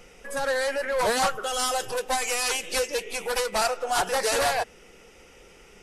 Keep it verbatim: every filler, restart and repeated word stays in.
ನಾಲ್ಕು ರೂಪಾಯಿಗೆ ಐದು ಕೆಜಿ ಅಕ್ಕಿ ಕೊಡಿ ಭಾರತ ಮಾತೆ.